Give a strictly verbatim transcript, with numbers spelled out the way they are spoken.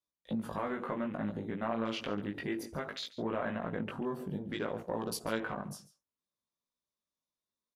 In Frage kommen ein regionaler Stabilitätspakt oder eine Agentur für den Wiederaufbau des Balkans.